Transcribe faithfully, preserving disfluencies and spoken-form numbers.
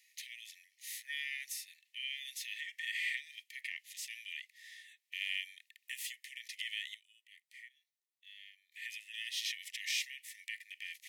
titles in France and Ireland, so he'll be a hell of a pickup for somebody. Um, if you're putting together your All Black panel, um, has a relationship with Joe Schmidt from back in the day of